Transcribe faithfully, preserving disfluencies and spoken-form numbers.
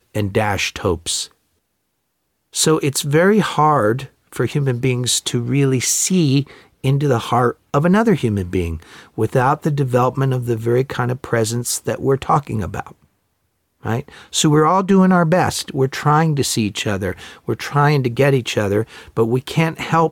and dashed hopes. So it's very hard for human beings to really see into the heart of another human being without the development of the very kind of presence that we're talking about, right? So we're all doing our best. We're trying to see each other. We're trying to get each other, but we can't help